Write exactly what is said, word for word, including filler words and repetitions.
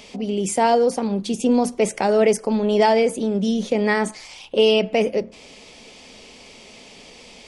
Movilizados a muchísimos pescadores, comunidades indígenas, eh, pe-